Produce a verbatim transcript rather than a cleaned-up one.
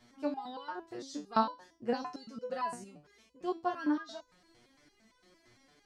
que é o maior festival gratuito do Brasil. Então, o Paraná já